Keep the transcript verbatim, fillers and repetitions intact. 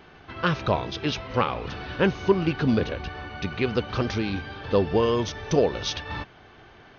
Afghans is proud and fully committed to give the country the world's tallest